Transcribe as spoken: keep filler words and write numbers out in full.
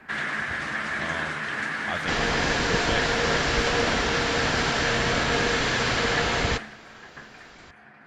Um, I think perfect.